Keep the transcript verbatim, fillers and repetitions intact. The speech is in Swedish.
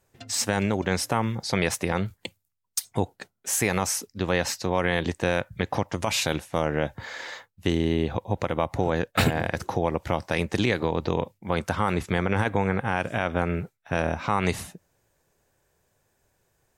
Sven Nordenstam som gäst igen. Och senast du var gäst så var det lite med kort varsel, för vi hoppade bara på ett call och pratade inte Lego, och då var inte Hanif med. Men den här gången är även Hanif